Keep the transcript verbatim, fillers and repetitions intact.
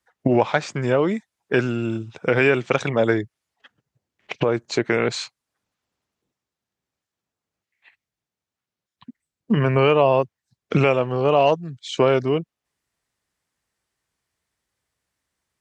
ووحشني أوي ال... هي الفراخ المقلية. فرايد تشيكن يا باشا. من غير عظم. لا لا، من غير عظم شوية دول.